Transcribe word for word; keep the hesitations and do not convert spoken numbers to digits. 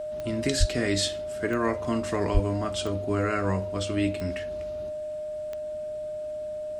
In this case, federal control over Macho Guerrero was weakened.